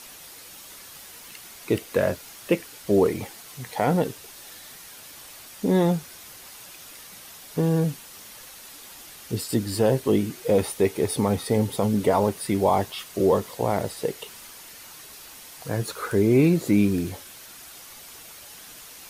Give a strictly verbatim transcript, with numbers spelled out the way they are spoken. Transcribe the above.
Get that thick boy. Kind of. Yeah. Yeah. It's exactly as thick as my Samsung Galaxy Watch four Classic. That's crazy.